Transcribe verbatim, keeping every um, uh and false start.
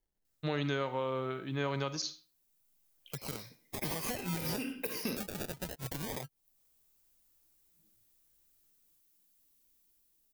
Moins une heure, euh, une heure, une heure dix. Ok.